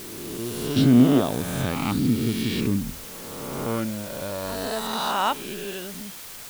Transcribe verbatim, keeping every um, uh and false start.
Ski aus vierundvierzig Stunden.